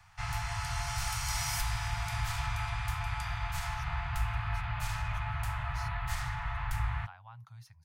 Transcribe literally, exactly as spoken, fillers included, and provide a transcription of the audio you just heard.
大灣區城